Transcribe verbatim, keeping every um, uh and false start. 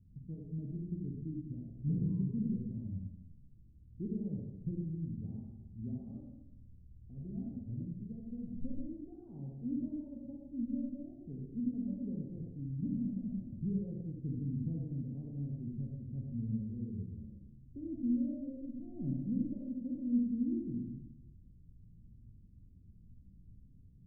So it's my just took a screenshot. It's a video phone. Who the hell is Tony Rob? Rob? I'll be honest, I didn't see that coming. Tony Rob. Anytime I have a question, he has an answer. Even my gun don't text me. P O S system can be programmed to automatically text the customer when their order is ready. There's no every time. Anybody totally needs to use it.